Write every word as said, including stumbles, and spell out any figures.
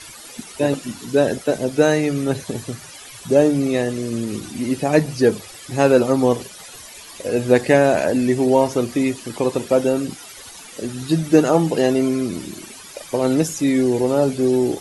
دايم دا دا دايم دايم يعني يتعجب هذا العمر، الذكاء اللي هو واصل فيه في كرة القدم جدا. أمر يعني طبعا ميسي ورونالدو